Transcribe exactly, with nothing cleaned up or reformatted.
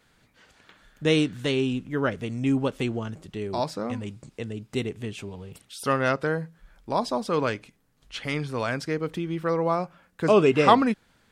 They they you're right. They knew what they wanted to do. Also, and they and they did it visually. Just throwing it out there. Lost also like changed the landscape of T V for a little while. Oh, they did. How many